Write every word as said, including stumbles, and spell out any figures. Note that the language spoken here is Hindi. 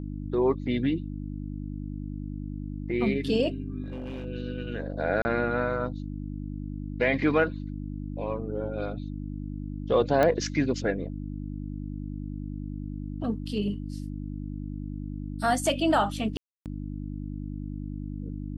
दो टीवी, तीन ओके। ब्रेन ट्यूमर, और अ, चौथा है स्किज़ोफ्रेनिया। ओके। Second option.